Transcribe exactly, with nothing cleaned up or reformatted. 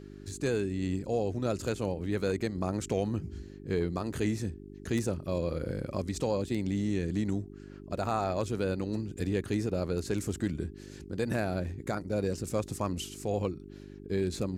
eksisteret i over et hundrede og halvtreds år. Vi har været igennem mange storme, øh, mange krise, kriser, og, øh, og vi står også egentlig lige, lige nu. Og der har også været nogle af de her kriser, der har været selvforskyldte. Men den her gang, der er det altså først og fremmest forhold, øh, som